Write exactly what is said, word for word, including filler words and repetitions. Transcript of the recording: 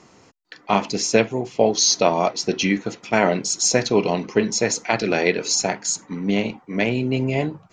After several false starts, the Duke of Clarence settled on Princess Adelaide of Saxe-Meiningen.